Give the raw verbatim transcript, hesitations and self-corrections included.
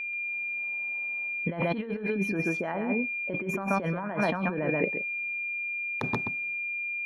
La philosophie sociale est essentiellement la science de la paix.